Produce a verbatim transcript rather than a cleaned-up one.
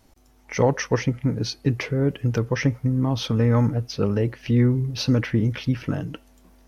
George Washington is interred in the Washington Mausoleum at the Lakeview Cemetery in Cleveland.